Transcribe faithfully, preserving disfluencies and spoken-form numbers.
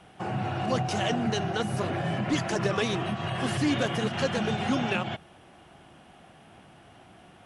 وكأن النصر بقدمين، أصيبت القدم اليمنى.